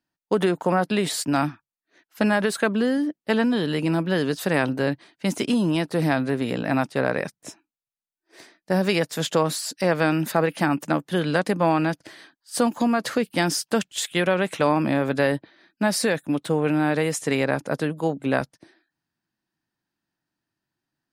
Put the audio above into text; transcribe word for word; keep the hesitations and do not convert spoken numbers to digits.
Och du kommer att lyssna. För när du ska bli eller nyligen har blivit förälder finns det inget du hellre vill än att göra rätt. Det här vet förstås även fabrikanterna av prylar till barnet som kommer att skicka en störtskur av reklam över dig när sökmotorerna registrerat att du googlat